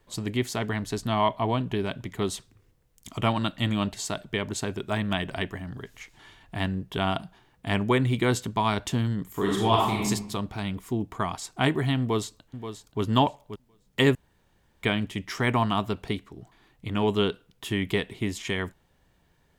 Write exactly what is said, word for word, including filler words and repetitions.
So the gifts, Abraham says, no, I won't do that because I don't want anyone to say, be able to say that they made Abraham rich. And uh, and when he goes to buy a tomb for his wife, he insists on paying full price. Abraham was was was not ever going to tread on other people in order to get his share of.